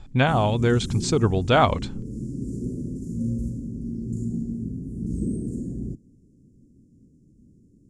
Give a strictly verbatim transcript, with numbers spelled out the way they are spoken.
Now there's considerable doubt.